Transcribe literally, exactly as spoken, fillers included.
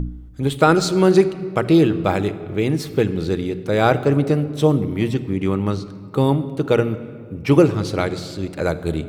ہندوستانس منٛز أکۍ پٹیل بہلہِ وینس فِلمہِ ذٔریعہٕ تیار کٔرمٕتین ژۄن میوٗزک ویڈیوَن منٛز کٲم تہٕ کٔرٕن جُگل ہنسراجَس سۭتۍ اداکٲری۔